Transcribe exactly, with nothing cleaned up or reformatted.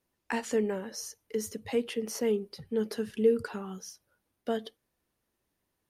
Athernase is the patron saint not of Leucars, but